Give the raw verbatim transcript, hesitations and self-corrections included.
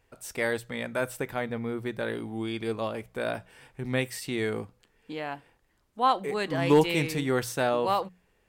that scares me, and that's the kind of movie that I really like. That it makes you. Yeah. What would I do? Look into yourself. What